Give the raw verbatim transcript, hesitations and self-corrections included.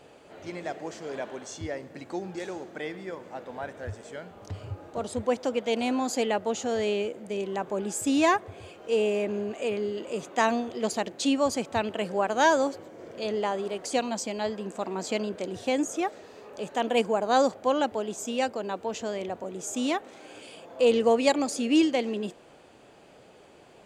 ¿Tiene el apoyo de la policía? ¿Implicó un diálogo previo a tomar esta decisión? Por supuesto que tenemos el apoyo de, de la policía. Eh, el, están, los archivos están resguardados en la Dirección Nacional de Información e Inteligencia. Están resguardados por la policía, con apoyo de la policía. El gobierno civil del Ministerio